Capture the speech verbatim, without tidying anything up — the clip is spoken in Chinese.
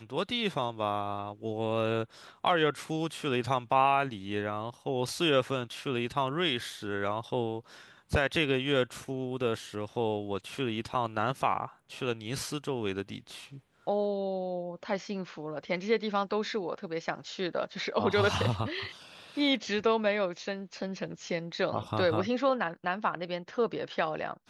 很多地方吧，我二月初去了一趟巴黎，然后四月份去了一趟瑞士，然后在这个月初的时候，我去了一趟南法，去了尼斯周围的地区。哦，太幸福了！天，这些地方都是我特别想去的，就是欧洲的天，啊一直都没有申申成签证。啊哈对，我哈，听说南南法那边特别漂亮。